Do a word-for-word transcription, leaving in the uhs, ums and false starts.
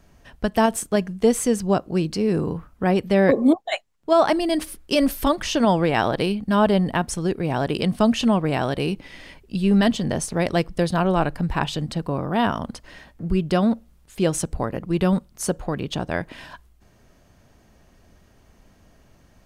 But that's like, this is what we do, right? There. Well, I mean, in in functional reality, not in absolute reality, in functional reality, you mentioned this, right? Like there's not a lot of compassion to go around. We don't feel supported. We don't support each other.